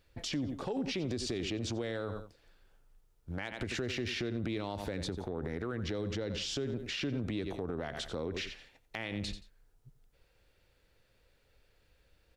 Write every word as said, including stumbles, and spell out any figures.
to coaching decisions where Matt Patricia shouldn't be an offensive coordinator and Joe Judge shouldn't, shouldn't be a quarterback's coach, and